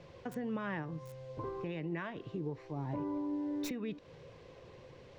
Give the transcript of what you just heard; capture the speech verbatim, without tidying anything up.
thousand miles, day and night he will fly, to return